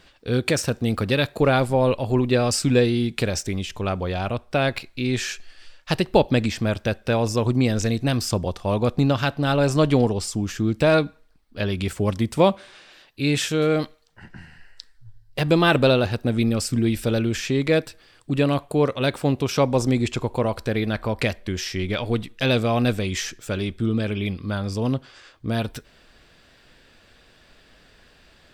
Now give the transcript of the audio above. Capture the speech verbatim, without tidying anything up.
Kezdhetnénk a gyerekkorával, ahol ugye a szülei keresztény iskolába járatták, és hát egy pap megismertette azzal, hogy milyen zenét nem szabad hallgatni, na hát nála ez nagyon rosszul sült el, eléggé fordítva, és ebbe már bele lehetne vinni a szülői felelősséget, ugyanakkor a legfontosabb az mégiscsak a karakterének a kettőssége, ahogy eleve a neve is felépül, Marilyn Manson, mert